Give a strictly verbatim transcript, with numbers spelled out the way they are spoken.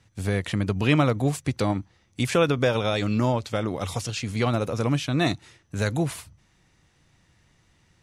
וכשמדברים על הגוף פתאום, אי אפשר לדבר על רעיונות ועל על חוסר שוויון, על, זה לא משנה, זה הגוף.